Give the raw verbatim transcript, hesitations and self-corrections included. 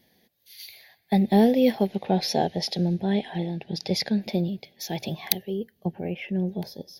An earlier hovercraft service to Mumbai Island was discontinued, citing heavy operational losses.